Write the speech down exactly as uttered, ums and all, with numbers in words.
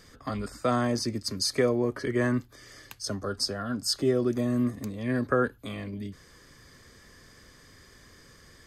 On the thighs, you get some scale look again. Some parts there aren't scaled again in the inner part, and the